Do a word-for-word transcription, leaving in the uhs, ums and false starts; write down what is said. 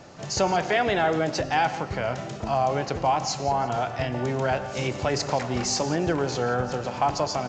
So my family and I, we went to Africa. Uh, we went to Botswana, and we were at a place called the Salinda Reserve. There was a hot sauce on